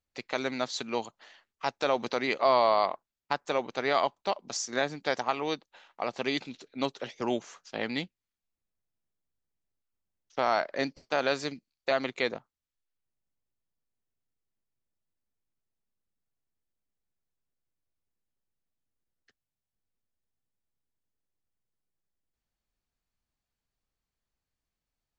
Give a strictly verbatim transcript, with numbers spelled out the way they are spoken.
تتكلم نفس اللغة، حتى لو بطريقة حتى لو بطريقة أبطأ، بس لازم تتعود على طريقة نط- نطق الحروف، فاهمني؟ فأنت لازم تعمل كده.